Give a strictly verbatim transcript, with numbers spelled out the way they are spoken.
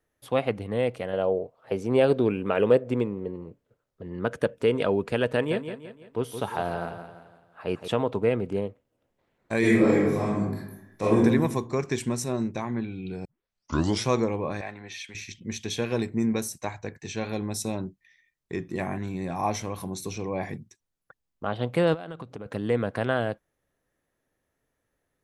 شخص واحد هناك يعني، لو عايزين ياخدوا المعلومات دي من من من مكتب تاني او وكالة تانية، بص ح... هيتشمطوا جامد يعني. ايوه ايوه فاهمك. طب انت ليه ما فكرتش مثلا تعمل كذا شجرة بقى؟ يعني مش مش مش تشغل اتنين بس تحتك، تشغل مثلا ات- يعني عشرة خمستاشر واحد. ما عشان كده بقى انا كنت بكلمك انا